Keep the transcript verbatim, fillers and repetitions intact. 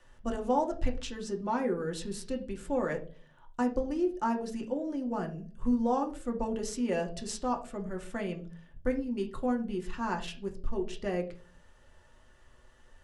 but of all the picture's admirers who stood before it, I believed I was the only one who longed for Boadicea to stalk from her frame, bringing me corned beef hash with poached egg.